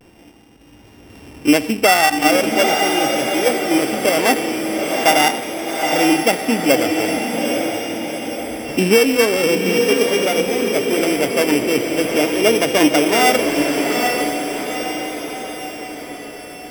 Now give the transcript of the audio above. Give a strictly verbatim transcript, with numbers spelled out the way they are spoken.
Necesita a ver cuáles son nuestras ideas y necesita además para reivindicar su plataforma. Y yo digo, el Ministerio de la República fue el año pasado, como ustedes decían, el año pasado en Palmar,